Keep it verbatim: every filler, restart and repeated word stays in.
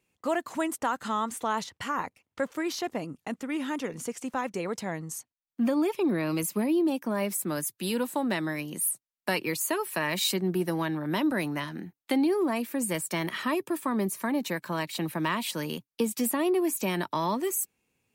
Go to quince.com slash pack for free shipping and three sixty-five day returns. The living room is where you make life's most beautiful memories. But your sofa shouldn't be the one remembering them. The new life-resistant, high-performance furniture collection from Ashley is designed to withstand all this